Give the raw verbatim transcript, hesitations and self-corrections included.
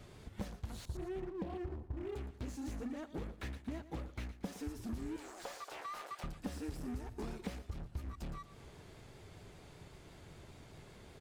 This is the network, network. This is the This is the network.